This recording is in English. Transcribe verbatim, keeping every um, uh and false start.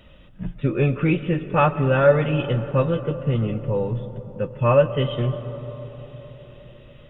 To increase his popularity in public opinion polls, the politician